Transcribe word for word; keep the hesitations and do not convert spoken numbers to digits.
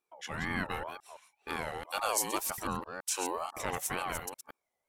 It's difficult to kind of figure out